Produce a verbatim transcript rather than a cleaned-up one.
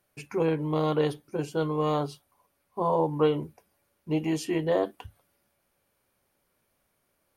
Stroud's expression was, "Oh, Brent, did you see that?"